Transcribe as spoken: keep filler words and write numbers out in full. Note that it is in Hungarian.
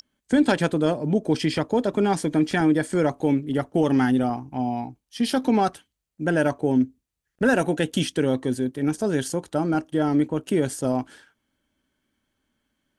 fönt hagyhatod a, a bukó sisakot, akkor én azt szoktam csinálni, ugye fölrakom így a kormányra a sisakomat, belerakom, belerakok egy kis törölközőt. Én azt azért szoktam, mert ugye amikor kijössz a